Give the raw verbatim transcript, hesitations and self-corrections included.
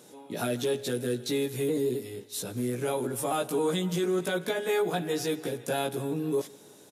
يا ججد الجفه سمير الفاتو هنجرو تكلي ونسكتاتهم